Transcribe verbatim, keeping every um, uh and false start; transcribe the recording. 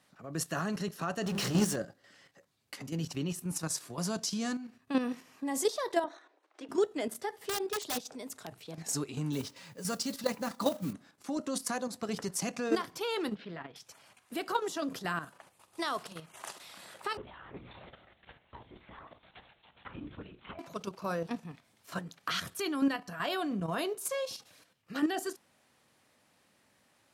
Aber bis dahin kriegt Vater die Krise. Könnt ihr nicht wenigstens was vorsortieren? Hm, na sicher doch. Die Guten ins Töpfchen, die Schlechten ins Kröpfchen. So ähnlich. Sortiert vielleicht nach Gruppen. Fotos, Zeitungsberichte, Zettel. Nach Themen vielleicht. Wir kommen schon klar. Na okay. Fangen wir an. Ein Polizeiprotokoll. Mhm. Von achtzehnhundertdreiundneunzig? Mann, das ist...